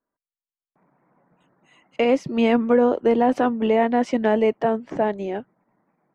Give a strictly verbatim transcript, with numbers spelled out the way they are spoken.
Es miembro de la Asamblea Nacional de Tanzania.